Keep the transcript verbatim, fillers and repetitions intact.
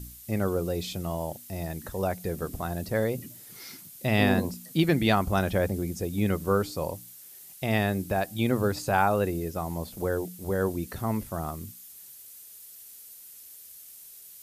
interrelational and collective or planetary. And even beyond planetary, I think we could say universal. And that universality is almost where where we come from.